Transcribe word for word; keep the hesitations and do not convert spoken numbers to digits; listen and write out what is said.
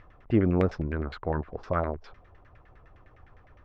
Stephen listened in a scornful silence.